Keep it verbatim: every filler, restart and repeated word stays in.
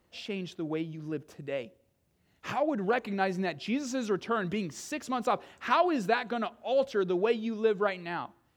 change the way you live today? How would recognizing that Jesus' return, being six months off, how is that going to alter the way you live right now?